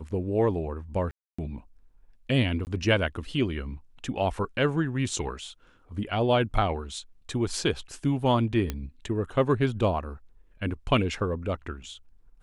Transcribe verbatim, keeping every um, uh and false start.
of the warlord of Barsoom and of the Jeddak of Helium to offer every resource of the Allied powers to assist Thuvon Din to recover his daughter and punish her abductors.